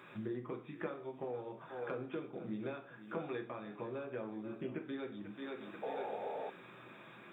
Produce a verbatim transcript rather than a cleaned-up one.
美國之間嗰個緊張局面咧，今個禮拜嚟講咧就變得比較嚴比較嚴。